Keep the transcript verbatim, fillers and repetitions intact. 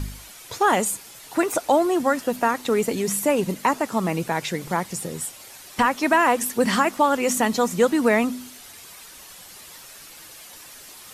Plus, Quince only works with factories that use safe and ethical manufacturing practices. Pack your bags with high-quality essentials you'll be wearing